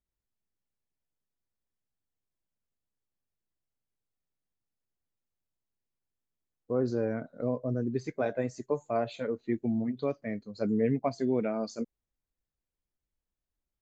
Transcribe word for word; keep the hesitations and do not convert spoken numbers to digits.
Pois é, eu andando de bicicleta em ciclofaixa, eu fico muito atento, sabe? Mesmo com a segurança,